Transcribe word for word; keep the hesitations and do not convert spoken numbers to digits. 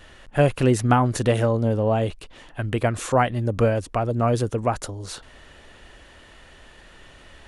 Hercules mounted a hill near the lake and began frightening the birds by the noise of the rattles.